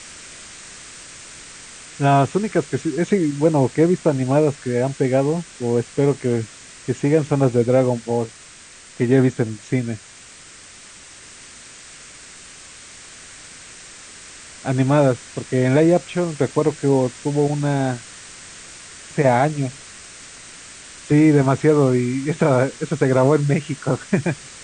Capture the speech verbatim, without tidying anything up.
Las únicas que sí, ese, bueno, que he visto animadas que han pegado, o espero que, que sigan, son las de Dragon Ball, que ya he visto en el cine. Animadas, porque en live action recuerdo que hubo- tuvo una hace años. Sí, demasiado, y esa, esa se grabó en México.